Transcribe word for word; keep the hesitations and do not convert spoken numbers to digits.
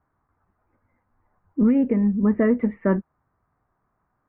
Regan was out of suds.